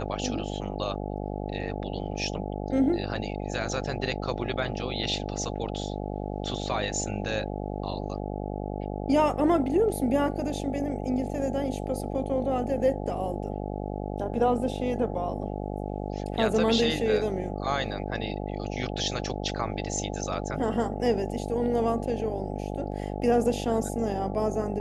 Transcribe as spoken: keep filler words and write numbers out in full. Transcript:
başvurusunda e, bulunmuştum. Hı hı. E, hani zaten direkt kabulü bence o yeşil pasaport tu sayesinde aldı. Ya ama biliyor musun, bir arkadaşım benim İngiltere'den yeşil pasaport olduğu halde red de aldı. Ya biraz da şeye de bağlı. Her ya zaman da işe yaramıyor. Aynen, hani yurt dışına çok çıkan birisiydi zaten. Aha, evet, işte onun avantajı olmuştu. Biraz da şansına ya, bazen de